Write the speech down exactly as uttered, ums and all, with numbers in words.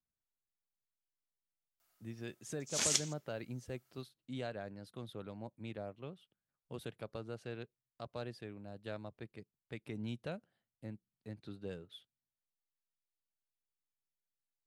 Dice, ser capaz de matar insectos y arañas con solo mo- mirarlos o ser capaz de hacer aparecer una llama peque- pequeñita en, en tus dedos.